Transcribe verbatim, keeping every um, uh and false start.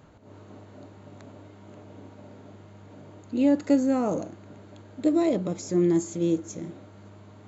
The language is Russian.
я отказала давай обо всем на свете